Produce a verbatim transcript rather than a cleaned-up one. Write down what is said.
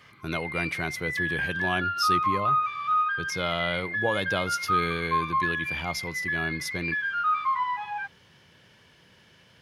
and that will go and transfer through to headline C P I. But uh, what that does to the ability for households to go and spend